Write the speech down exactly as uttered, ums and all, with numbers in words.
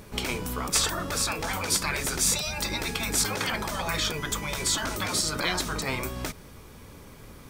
came from. Started with some rodent studies that seemed to indicate some kind of correlation between certain doses of aspartame